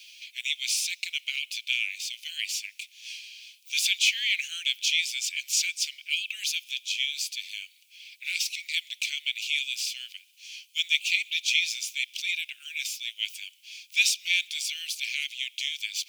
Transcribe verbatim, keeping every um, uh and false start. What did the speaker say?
and he was sick and about to die, so very sick. The centurion heard of Jesus and sent some elders of the Jews to him, asking him to come and heal his servant. When they came to Jesus, they pleaded earnestly with him, "This man deserves to have you do this,